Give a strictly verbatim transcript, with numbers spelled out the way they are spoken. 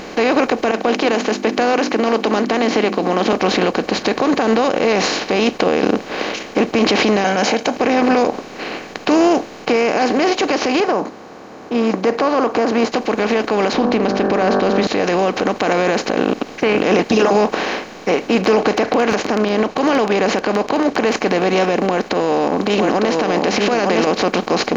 Yo creo que para cualquiera, hasta espectadores que no lo toman tan en serio como nosotros y lo que te estoy contando, es feíto el, el pinche final, ¿no es cierto? Por ejemplo, tú que has, me has dicho que has seguido, y de todo lo que has visto, porque al final como las últimas temporadas tú has visto ya de golpe, ¿no? Para ver hasta el, sí. el, el epílogo, eh, y de lo que te acuerdas también, ¿no? ¿Cómo lo hubieras acabado? ¿Cómo crees que debería haber muerto Digno, muerto, honestamente, si fuera de los otros cosas que